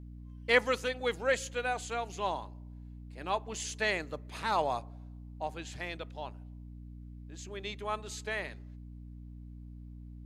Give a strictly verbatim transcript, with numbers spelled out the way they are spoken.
Everything we've rested ourselves on cannot withstand the power of his hand upon it. This we need to understand.